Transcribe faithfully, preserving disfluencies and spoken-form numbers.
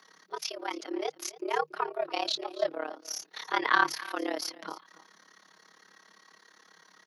but he went amidst no congregation of liberals, and asked for no support.